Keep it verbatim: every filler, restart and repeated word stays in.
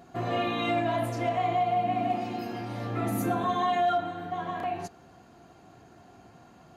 Clear as day, your smile.